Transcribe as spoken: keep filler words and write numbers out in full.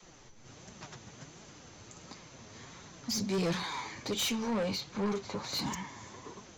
сбер ты чего испортился